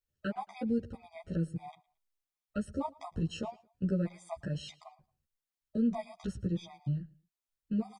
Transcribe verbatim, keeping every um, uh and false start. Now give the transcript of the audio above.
Она требует поменять размер. По складу причем, говоря с заказчиком. Он дает распоряжение. Может